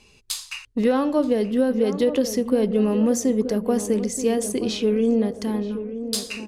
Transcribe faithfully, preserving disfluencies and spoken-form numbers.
Viwango vya jua vya joto siku ya Jumamosi vitakuwa selisiasi ishirini na tano.